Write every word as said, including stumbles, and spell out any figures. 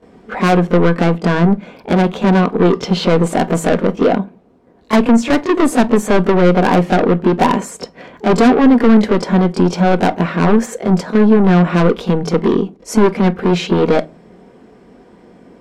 proud of the work I've done, and I cannot wait to share this episode with you. I constructed this episode the way that I felt would be best. I don't want to go into a ton of detail about the house until you know how it came to be, so you can appreciate it